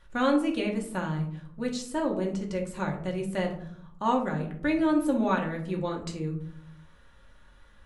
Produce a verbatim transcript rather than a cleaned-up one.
Phronsie gave a sigh, which so went to Dick's heart that he said, "All right, bring on some water if you want to."